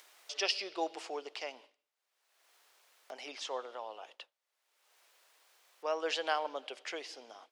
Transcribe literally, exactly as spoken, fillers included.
Just you go before the king and he'll sort it all out. Well, there's an element of truth in that.